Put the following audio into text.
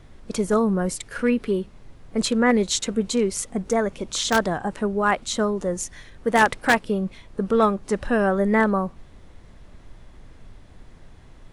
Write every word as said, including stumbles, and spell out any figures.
It is almost creepy, and she managed to produce a delicate shudder of her white shoulders without cracking the Blanc de Pearl enamel.